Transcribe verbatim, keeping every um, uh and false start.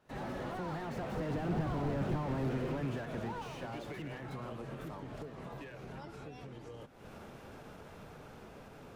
Full house upstairs, Adam Pepper, we have Carl Mays and Glenn Jakovic. Uh, Kim Hanks around looking fun. Yeah.